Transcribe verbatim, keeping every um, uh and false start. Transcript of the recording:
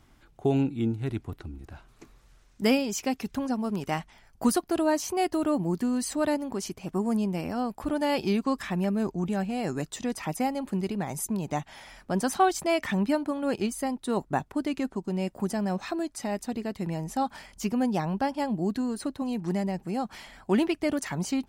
공인혜 리포터입니다. 네, 이 시각 교통정보입니다. 고속도로와 시내도로 모두 수월하는 곳이 대부분인데요. 코로나십구 감염을 우려해 외출을 자제하는 분들이 많습니다. 먼저 서울 시내 강변북로 일산 쪽 마포대교 부근에 고장난 화물차 처리가 되면서 지금은 양방향 모두 소통이 무난하고요. 올림픽대로 잠실